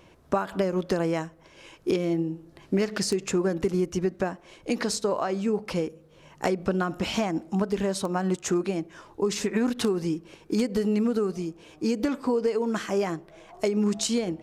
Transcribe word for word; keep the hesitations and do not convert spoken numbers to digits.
baaq dheer u diraya in meel ka soo joogan daliya dibadba inkastoo ay U K ay banaan bixeen ummadii reer Soomaaliya joogeen oo shucuurtoodii iyo dadnimadoodii iyo dalkooda ay u naxayaan ay muujiyeen